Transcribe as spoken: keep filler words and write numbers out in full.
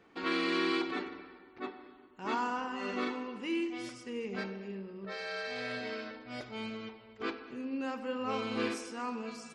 I'll be seeing you in every lovely summer